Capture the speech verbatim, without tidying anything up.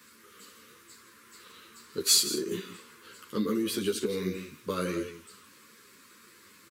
Let's see. I'm, I'm used to just going by